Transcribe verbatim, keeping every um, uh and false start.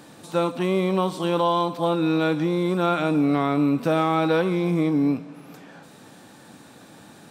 مستقيم صراط الذين أنعمت عليهم